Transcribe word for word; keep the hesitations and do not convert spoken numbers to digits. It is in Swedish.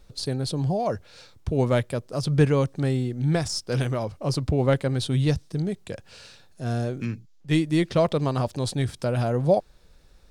Scener som har påverkat, alltså berört mig mest, eller ja, alltså påverkat mig så jättemycket. Uh, mm. det, det är klart att man har haft någon snyftare här och var.